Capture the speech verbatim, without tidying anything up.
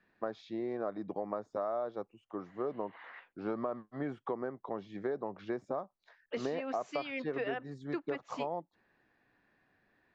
machine, à l'hydromassage, à tout ce que je veux. Donc, je m'amuse quand même quand j'y vais. Donc, j'ai ça. J'ai Mais à aussi une, partir pe- de un tout petit. dix-huit heures trente,